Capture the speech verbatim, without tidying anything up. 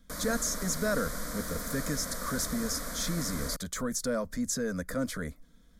Jets is better with the thickest, crispiest, cheesiest Detroit-style pizza in the country.